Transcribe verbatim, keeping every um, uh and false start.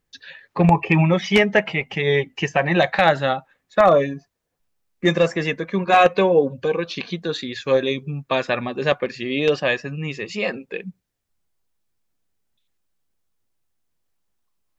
como que uno sienta que, que, que están en la casa, ¿sabes? Mientras que siento que un gato o un perro chiquito sí suelen pasar más desapercibidos, a veces ni se sienten.